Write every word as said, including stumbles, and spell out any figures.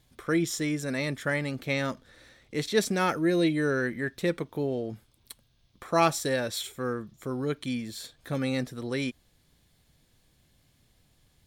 preseason and training camp. It's just not really your your typical process for, for rookies coming into the league.